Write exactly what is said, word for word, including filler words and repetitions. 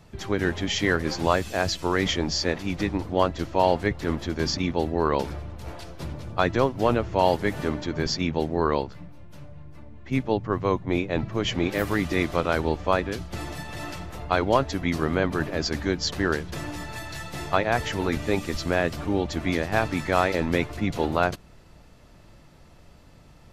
Twitter to share his life aspirations, said he didn't want to fall victim to this evil world. I don't wanna fall victim to this evil world. People provoke me and push me every day, but I will fight it. I want to be remembered as a good spirit. I actually think it's mad cool to be a happy guy and make people laugh.